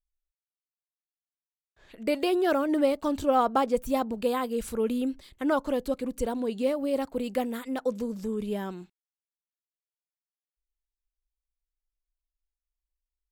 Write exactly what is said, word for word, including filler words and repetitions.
Ndindi Nyoro niwe controller wa budget ya mbunge ya gĩbũrũri na no akoretwo akĩrutĩra mũingĩ wĩra kũringana na ũthuthuria.